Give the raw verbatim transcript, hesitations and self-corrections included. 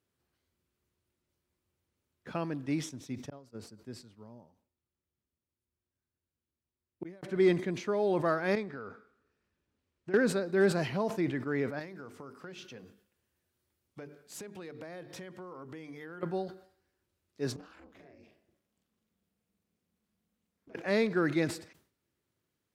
Common decency tells us that this is wrong. We have to be in control of our anger. There is a, there is a healthy degree of anger for a Christian, but simply a bad temper or being irritable is not okay. But anger against